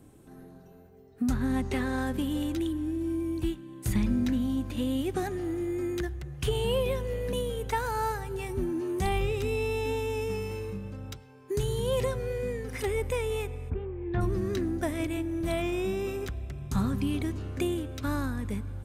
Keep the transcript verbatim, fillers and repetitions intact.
മാതാവേ നിന്റെ സന്നിധി വന്നു കീഴുന്നിതാ ഞങ്ങൾ നീറും ഹൃദയത്തിൻ നൊമ്പരങ്ങൾ അവിടുത്തെ പാദത്തിൽ